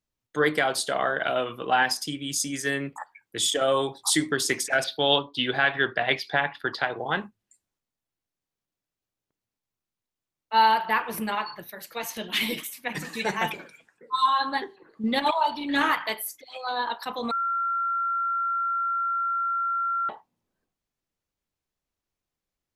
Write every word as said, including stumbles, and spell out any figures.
breakout star of last T V season. The show, super successful. Do you have your bags packed for Taiwan? Uh, that was not the first question I expected you to ask. um, no, I do not. That's still uh, a couple months.